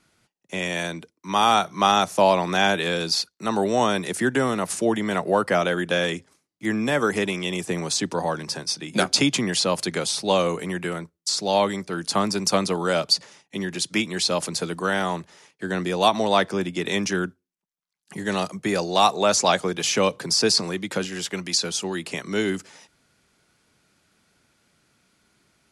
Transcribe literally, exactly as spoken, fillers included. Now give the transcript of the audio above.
And my my thought on that is, number one, if you're doing a forty-minute workout every day, you're never hitting anything with super hard intensity. No. You're teaching yourself to go slow, and you're doing slogging through tons and tons of reps, and you're just beating yourself into the ground. You're going to be a lot more likely to get injured. You're going to be a lot less likely to show up consistently because you're just going to be so sore you can't move.